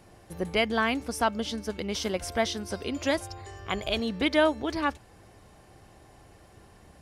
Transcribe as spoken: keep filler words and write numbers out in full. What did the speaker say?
the deadline for submissions of initial expressions of interest, and any bidder would have